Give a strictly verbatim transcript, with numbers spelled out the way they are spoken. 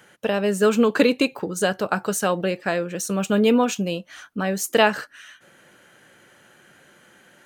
práve zožnú kritiku za to, ako sa obliekajú, že sú možno nemožní, majú strach.